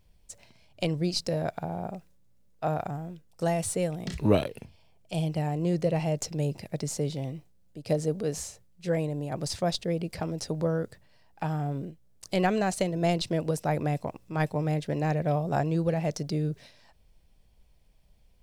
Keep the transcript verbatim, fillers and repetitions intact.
and reached a, uh, a um, glass ceiling. Right. And I knew that I had to make a decision because it was draining me. I was frustrated coming to work. Um, and I'm not saying the management was like micro, micromanagement, not at all. I knew what I had to do.